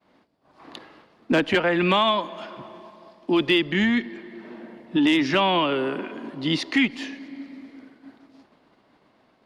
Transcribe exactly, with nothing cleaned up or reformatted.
Naturellement, au début, les gens euh, discutent